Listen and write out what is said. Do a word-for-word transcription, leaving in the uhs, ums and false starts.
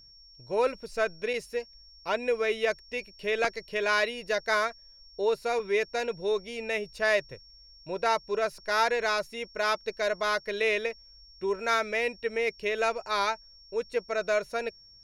Golf सदृश अन्य वैयक्तिक खेलक खेलाड़ी जकाँ ओसब वेतनभोगी नहि छथि, मुदा पुरस्कार राशि प्राप्त करबाक लेल टूर्नामेण्टमे खेलब आ उच्च प्रदर्शन।